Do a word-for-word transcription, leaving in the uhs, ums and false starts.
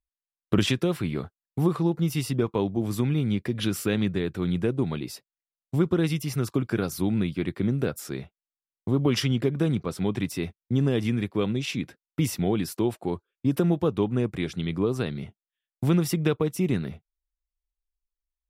Прочитав ее, вы хлопнете себя по лбу в изумлении, как же сами до этого не додумались. Вы поразитесь, насколько разумны ее рекомендации. Вы больше никогда не посмотрите ни на один рекламный щит, письмо, листовку и тому подобное прежними глазами. Вы навсегда потеряны.